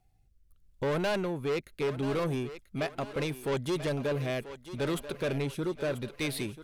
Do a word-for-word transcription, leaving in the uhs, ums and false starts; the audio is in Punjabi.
ਉਹਨਾਂ ਨੂੰ ਵੇਖ ਕੇ ਦੂਰੋਂ ਹੀ ਮੈਂ ਆਪਣੀ ਫੌਜੀ ਜੰਗਲ ਹੈਟ ਦਰੁਸਤ ਕਰਨੀ ਸ਼ੁਰੂ ਕਰ ਦਿੱਤੀ ਸੀ.